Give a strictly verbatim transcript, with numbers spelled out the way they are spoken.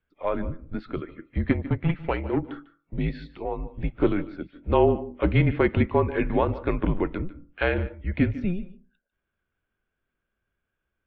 are in this color here. You can quickly find out based on the color itself. Now again, if I click on advanced control button, and you can see